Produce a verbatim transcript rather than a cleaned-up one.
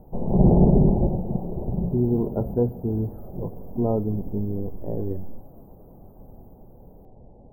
We will assess the risk of flooding in your area.